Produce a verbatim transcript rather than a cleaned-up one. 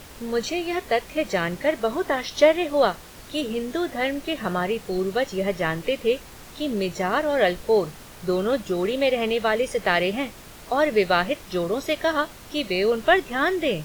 मुझे यह तथ्य जानकर बहुत आश्चर्य हुआ कि हिंदू धर्म के हमारे पूर्वज यह जानते थे कि मिजार और अल्कोर दोनों जोड़ी में रहने वाले सितारे हैं और विवाहित जोड़ों से कहा कि वे उन पर ध्यान दें।